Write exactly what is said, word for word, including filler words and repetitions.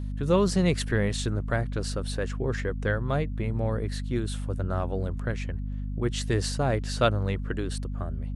To those inexperienced in the practice of such worship, there might be more excuse for the novel impression which this sight suddenly produced upon me.